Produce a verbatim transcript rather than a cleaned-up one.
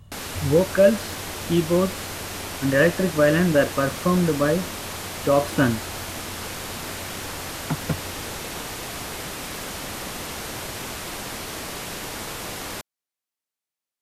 Vocals, keyboards, and electric violin were performed by Jobson.